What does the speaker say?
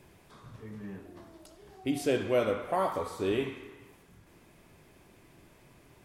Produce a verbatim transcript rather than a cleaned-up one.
Amen. He said, whether prophecy